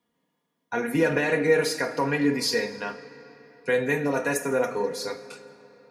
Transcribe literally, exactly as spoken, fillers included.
Al via Berger scattò meglio di Senna, prendendo la testa della corsa.